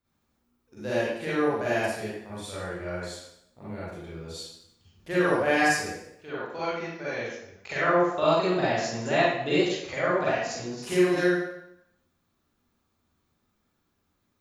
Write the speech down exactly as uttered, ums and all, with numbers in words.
that Carol Baskin, I'm sorry guys, I'm gonna have to do this. Carol Baskin. Carol fucking Baskin. Carol fucking Baskins. That bitch, Carol Baskins. Killed her.